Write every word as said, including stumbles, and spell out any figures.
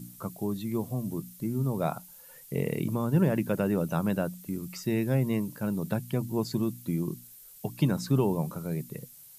加工事業本部っていうのが、えー、今までのやり方ではダメだっていう既成概念からの脱却をするっていう大きなスローガンを掲げて